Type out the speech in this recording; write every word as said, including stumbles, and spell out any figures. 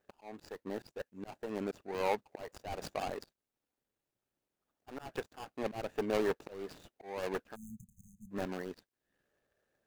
homesickness that nothing in this world quite satisfies. I'm not just talking about a familiar place or a return to memories.